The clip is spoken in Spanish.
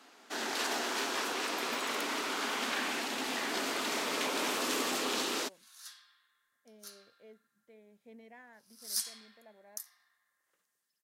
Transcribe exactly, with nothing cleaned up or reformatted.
Eh, es, te genera diferente ambiente laboral.